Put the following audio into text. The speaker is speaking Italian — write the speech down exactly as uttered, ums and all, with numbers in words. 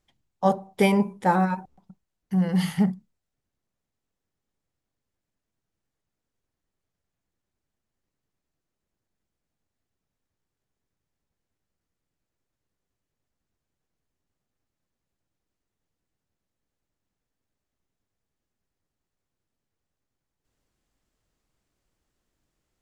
Ho tentato. Mm.